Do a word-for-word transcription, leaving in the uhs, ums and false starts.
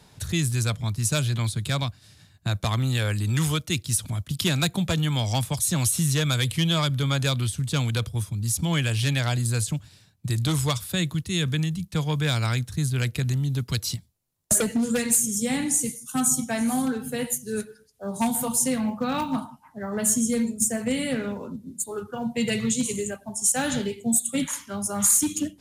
des apprentissages. Et dans ce cadre, parmi les nouveautés qui seront appliquées, un accompagnement renforcé en sixième avec une heure hebdomadaire de soutien ou d'approfondissement et la généralisation des devoirs faits. Écoutez Bénédicte Robert, la rectrice de l'Académie de Poitiers. Cette nouvelle sixième, c'est principalement le fait de renforcer encore. Alors la sixième, vous le savez, euh, sur le plan pédagogique et des apprentissages, elle est construite dans un cycle